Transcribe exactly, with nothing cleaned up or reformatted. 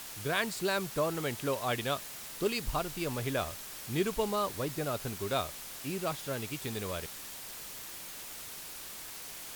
Grand slam టోర్నమెంట్లో ఆడిన తొలి భారతీయ మహిళ నిరుపమా వైద్యనాథన్ కూడా ఈ రాష్ట్రానికి చెందినవారే.